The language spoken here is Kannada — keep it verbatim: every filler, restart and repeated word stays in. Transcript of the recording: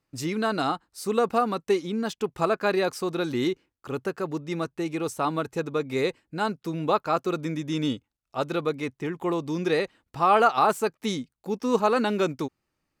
ಜೀವ್ನನ ಸುಲಭ ಮತ್ತೆ ಇನ್ನಷ್ಟು ಫಲಕಾರಿಯಾಗ್ಸೋದ್ರಲ್ಲಿ ಕೃತಕ ಬುದ್ಧಿಮತ್ತೆಗಿರೋ ಸಾಮರ್ಥ್ಯದ್ ಬಗ್ಗೆ ನಾನ್ ತುಂಬಾ ಕಾತುರದಿಂದಿದೀನಿ. ಅದ್ರ ಬಗ್ಗೆ ತಿಳ್ಕೊಳೋದೂಂದ್ರೆ ಭಾಳ ಆಸಕ್ತಿ, ಕುತೂಹಲ ನಂಗಂತೂ.